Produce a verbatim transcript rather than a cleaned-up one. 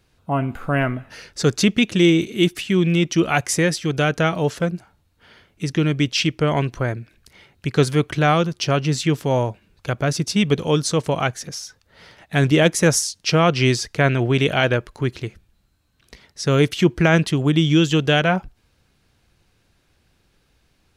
on-prem. So typically, if you need to access your data often, it's going to be cheaper on-prem because the cloud charges you for capacity, but also for access. And the access charges can really add up quickly. So if you plan to really use your data,